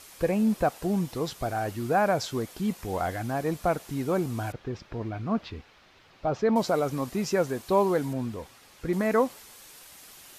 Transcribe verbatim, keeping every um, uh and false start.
treinta puntos para ayudar a su equipo a ganar el partido el martes por la noche. Pasemos a las noticias de todo el mundo. Primero,